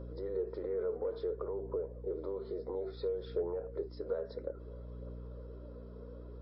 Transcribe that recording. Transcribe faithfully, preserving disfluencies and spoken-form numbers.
Делят три рабочих группы, и в двух из них все еще нет председателя.